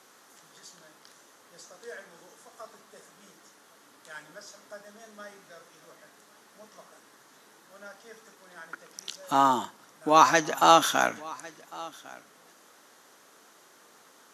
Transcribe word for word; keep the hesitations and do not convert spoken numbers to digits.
في جسمه يستطيع الوضوء فقط التثبيت، يعني مسح القدمين ما يقدر يروح مطلقا. هنا كيف تكون يعني تكليفه؟ آه واحد آخر واحد آخر